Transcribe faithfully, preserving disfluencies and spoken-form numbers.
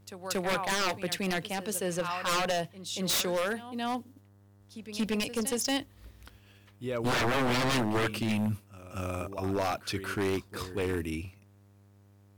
to work, to work out, out between our campuses, our campuses of how, of how to, to ensure, ensure, you know, keeping, keeping it consistent. It consistent. Yeah, we're, we're really working uh, a lot to create clarity